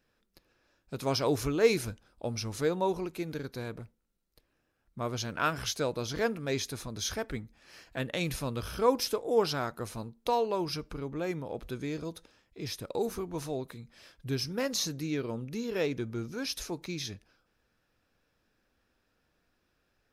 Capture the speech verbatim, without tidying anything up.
Het was overleven om zoveel mogelijk kinderen te hebben. Maar we zijn aangesteld als rentmeester van de schepping en een van de grootste oorzaken van talloze problemen op de wereld is de overbevolking. Dus mensen die er om die reden bewust voor kiezen